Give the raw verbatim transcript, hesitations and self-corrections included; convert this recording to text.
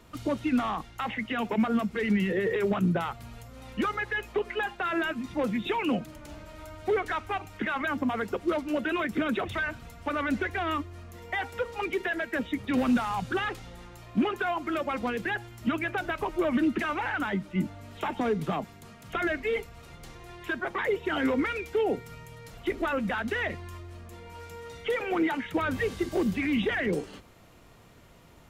continent africain comme dans le pays et Rwanda. Ils mettent toute l'État à la disposition nous pour être capable de travailler ensemble avec nous, pour monter nos étrangers faire pendant vingt-cinq ans. Et tout le monde qui te mette structure Rwanda en place, monter en place pour le retraite, ils sont d'accord pour venir travailler en Haïti. Ça c'est un exemple. Ça veut dire, ce n'est pas ici en même tout qui peut regarder qui moun y a choisi qui pour diriger yo.